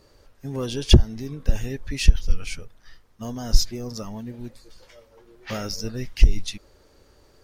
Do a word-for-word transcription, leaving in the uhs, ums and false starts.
این واژه چندین دهه پیش اختراع شد. نام اصلی آن زمانی بود و از دل کی جی